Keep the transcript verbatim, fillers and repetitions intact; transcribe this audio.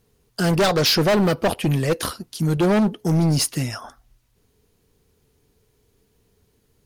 Un garde à cheval m'apporte une lettre qui me demande au ministère.